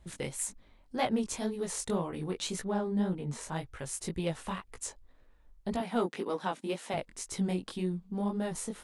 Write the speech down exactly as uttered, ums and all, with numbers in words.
of this, let me tell you a story which is well known in Cyprus to be a fact, and I hope it will have the effect to make you more merciful.